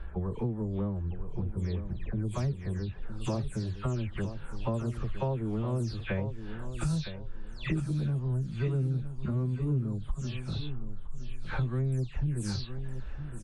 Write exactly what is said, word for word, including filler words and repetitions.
were overwhelmed with amazement, and the bystanders lost in astonishment, while the Trafalgar went on to say, "Us, did the benevolent villain Namambu punish us, covering the tenderness